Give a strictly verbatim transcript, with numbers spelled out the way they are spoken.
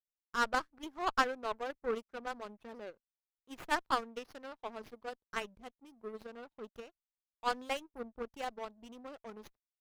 আৱাসগৃহ আৰু নগৰ পৰিক্ৰমা মন্ত্ৰালয়, ঈশা ফাউণ্ডেশ্যনৰ সহযোগত আধ্যাত্মিক গুৰুজনৰ সৈতে অনলাইন পোনপটীয়া মত বিনিময় অনুষ্ঠান